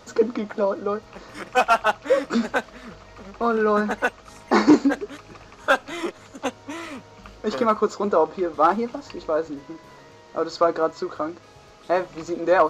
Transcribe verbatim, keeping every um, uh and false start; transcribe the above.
Skin geklaut, lol. Oh lol. Ich geh mal kurz runter, ob hier war hier was? Ich weiß nicht. Aber das war gerade zu krank. Hä, wie sieht denn der aus?